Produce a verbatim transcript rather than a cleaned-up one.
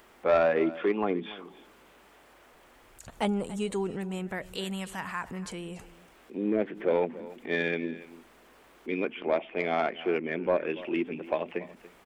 by train lines. And you don't remember any of that happening to you? Not at all. Um, I mean, literally the last thing I actually remember is leaving the party.